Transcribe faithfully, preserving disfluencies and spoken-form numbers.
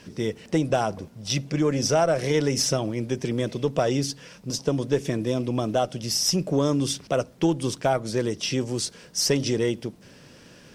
tem dado de priorizar a reeleição em detrimento do país, nós estamos defendendo um mandato de cinco anos para todos os cargos eletivos sem direito.